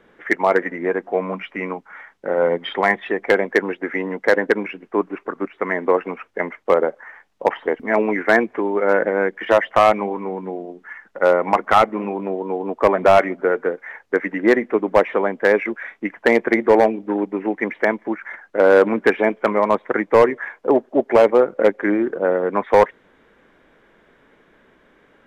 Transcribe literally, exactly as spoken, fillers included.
afirmar a Vidigueira como um destino uh, de excelência, quer em termos de vinho, quer em termos de todos os produtos também endógenos que temos para oferecer. É um evento uh, que já está no, no, no, uh, marcado no, no, no calendário da, da, da Vidigueira e todo o Baixo Alentejo e que tem atraído ao longo do, dos últimos tempos uh, muita gente também ao nosso território, o, o que leva a que uh, não só